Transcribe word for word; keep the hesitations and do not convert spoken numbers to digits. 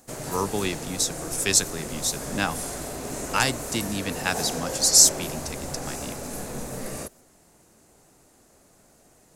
verbally abusive or physically abusive. Now, I didn't even have as much as a speeding ticket to my name.